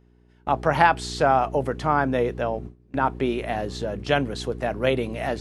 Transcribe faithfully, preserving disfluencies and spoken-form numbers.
Uh, perhaps uh, over time they, they'll not be as uh, generous with that rating as